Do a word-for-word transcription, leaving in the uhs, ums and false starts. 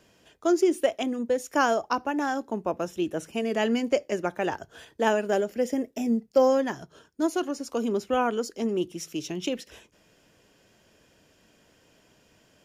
Consiste en un pescado apanado con papas fritas, generalmente es bacalao. La verdad lo ofrecen en todo lado. Nosotros escogimos probarlos en Mickey's Fish and Chips.